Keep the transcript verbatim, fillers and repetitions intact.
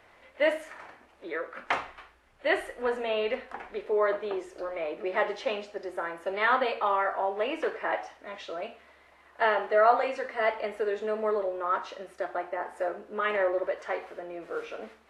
This, this was made before these were made. We had to change the design. So now they are all laser cut, actually. Um, they're all laser cut, and so there's no more little notch and stuff like that. So mine are a little bit tight for the new version.